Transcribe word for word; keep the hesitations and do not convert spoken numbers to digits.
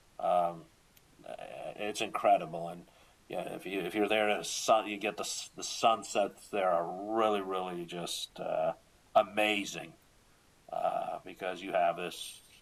Um, it's incredible, and yeah, if you if you're there, the sun, you get the the sunsets there are really really just uh, amazing uh, because you have this